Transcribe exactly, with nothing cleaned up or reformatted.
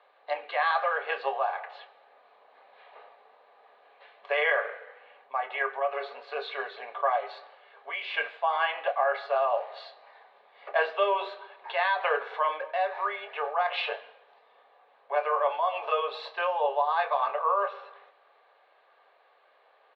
and gather his elect. There, my dear brothers and sisters in Christ, we should find ourselves as those gathered from every direction, whether among those still alive on earth